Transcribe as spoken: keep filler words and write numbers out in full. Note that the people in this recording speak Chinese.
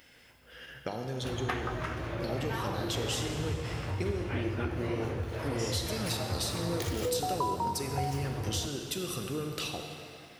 然后那个时候就，然后就很难受，是因为，因为我我我是这样想的，是因为我知道我们这一段意见不是，就是很多人讨